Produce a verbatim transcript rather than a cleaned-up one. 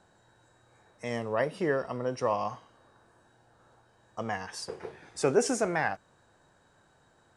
And right here, I'm going to draw a mass. So this is a mass.